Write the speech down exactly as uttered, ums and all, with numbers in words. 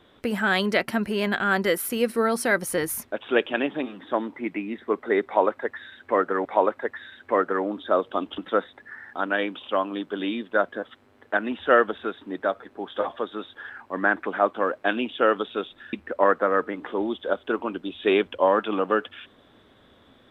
behind a campaign and save rural services. It's like anything, some T Ds will play politics for their own politics, for their own self-interest, and I strongly believe that if any services, need that be post offices or mental health or any services or that are being closed, if they're going to be saved or delivered,